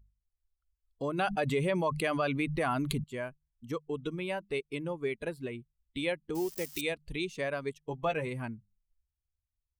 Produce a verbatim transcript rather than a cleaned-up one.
ਉਨ੍ਹਾਂ ਅਜਿਹੇ ਮੌਕਿਆਂ ਵੱਲ ਵੀ ਧਿਆਨ ਖਿੱਚਿਆ ਜੋ ਉੱਦਮੀਆਂ ਤੇ ਇਨੋਵੇਟਰਜ਼ ਲਈ ਟੀਅਰ ਟੂ ਤੇ ਟੀਅਰ ਥ੍ਰੀ ਸ਼ਹਿਰਾਂ ਵਿੱਚ ਉੱਭਰ ਰਹੇ ਹਨ।